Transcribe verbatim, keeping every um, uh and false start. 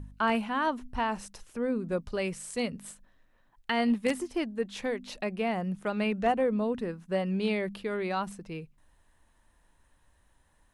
I have passed through the place since, and visited the church again from a better motive than mere curiosity.